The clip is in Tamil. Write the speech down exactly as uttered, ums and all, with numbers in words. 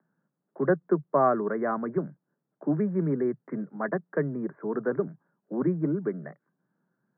குடத்துப்பால் உறையாமையும் குவியுமிலேற்றின் மடக்கண்ணீர் சோர்தலும் உரியில் வெண்ண